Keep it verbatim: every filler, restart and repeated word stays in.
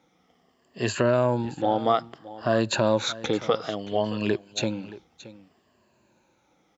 Israel Mohammad, Hugh Charles Clifford and Wong Lip Chin.